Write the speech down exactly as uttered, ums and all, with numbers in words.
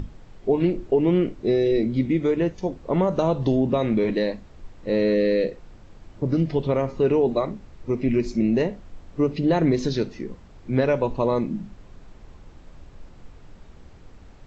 Onun onun e, gibi böyle çok ama daha doğudan böyle e, kadın fotoğrafları olan profil resminde profiller mesaj atıyor. Merhaba falan